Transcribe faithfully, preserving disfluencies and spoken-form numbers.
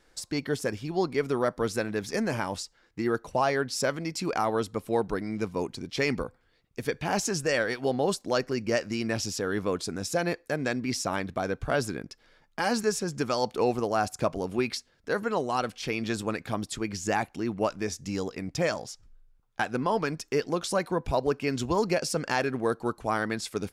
Speaker said he will give the representatives in the House the required seventy-two hours before bringing the vote to the chamber. If it passes there, it will most likely get the necessary votes in the Senate and then be signed by the president. As this has developed over the last couple of weeks, there have been a lot of changes when it comes to exactly what this deal entails. At the moment, it looks like Republicans will get some added work requirements for the